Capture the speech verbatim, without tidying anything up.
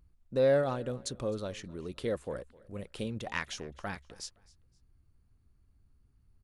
There, I don't suppose I should really care for it when it came to actual practice.